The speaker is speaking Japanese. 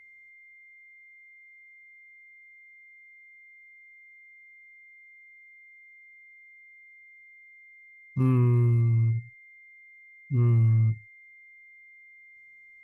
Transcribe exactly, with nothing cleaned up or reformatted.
うーん。うーん。